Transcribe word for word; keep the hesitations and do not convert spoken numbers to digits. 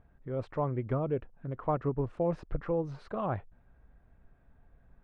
You are strongly guarded, and a quadruple force patrols the sky.